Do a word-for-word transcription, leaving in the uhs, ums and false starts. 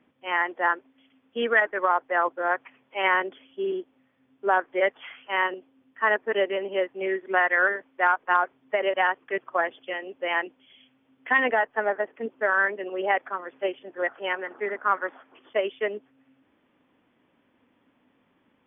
And um, he read the Rob Bell book, and he loved it, and kind of put it in his newsletter about, about that it asked good questions, and kind of got some of us concerned, and we had conversations with him, and through the conversations,